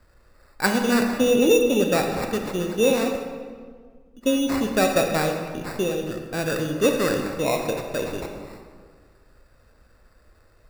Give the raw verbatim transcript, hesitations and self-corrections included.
I have not seen anything about cookies yet. Then she felt that by showing utter indifference to all such places.